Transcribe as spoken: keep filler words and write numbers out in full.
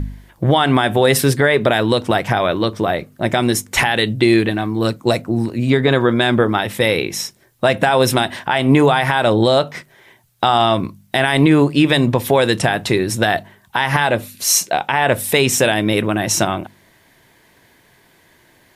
one, my voice was great, but I looked like how I looked like. Like I'm this tatted dude and I'm look like, you're going to remember my face. Like that was my, I knew I had a look. Um, and I knew even before the tattoos that I had a, I had a face that I made when I sung.